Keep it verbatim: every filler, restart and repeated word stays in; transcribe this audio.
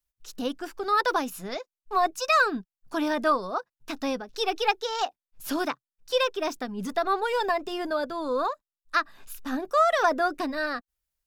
着ていく服のアドバイス？もちろん。これはどう？例えばキラキラ系。そうだ、キラキラした水玉模様なんていうのはどう？あ、スパンコールはどうかな。